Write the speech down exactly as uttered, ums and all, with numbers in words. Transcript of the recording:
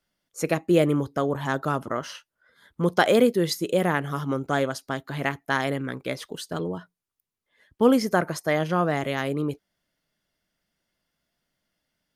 sekä pieni, mutta urhea Gavroche, mutta erityisesti erään hahmon taivaspaikka herättää enemmän keskustelua. Poliisitarkastaja Javertia ei nimittäin